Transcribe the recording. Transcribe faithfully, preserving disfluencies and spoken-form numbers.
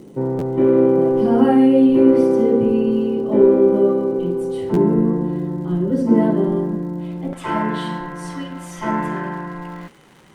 Attention, sweet center.